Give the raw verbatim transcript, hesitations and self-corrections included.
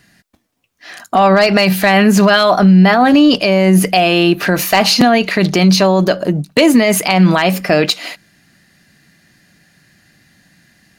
All right, my friends. Well, Melanie is a professionally credentialed business and life coach